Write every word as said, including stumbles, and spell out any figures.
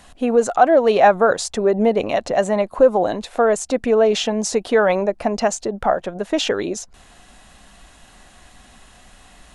He was utterly averse to admitting it as an equivalent for a stipulation securing the contested part of the fisheries.